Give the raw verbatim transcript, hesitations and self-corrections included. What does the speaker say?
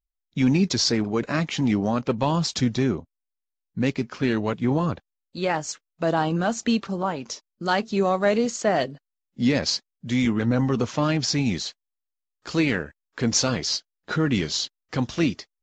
You need to say what action you want the boss to do. Make it clear what you want. Yes, but I must be polite, like you already said. Yes, do you remember the five C's? Clear, concise, courteous, complete.